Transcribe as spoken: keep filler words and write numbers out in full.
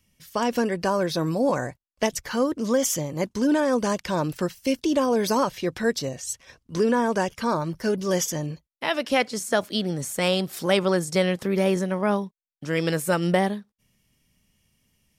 five hundred dollars or more. That's code LISTEN at Blue Nile dot com for fifty dollars off your purchase. Blue Nile dot com, code LISTEN. Ever catch yourself eating the same flavorless dinner three days in a row? Dreaming of something better?